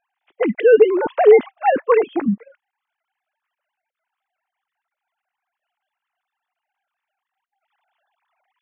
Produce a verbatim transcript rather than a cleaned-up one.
El club de inmortales, por ejemplo.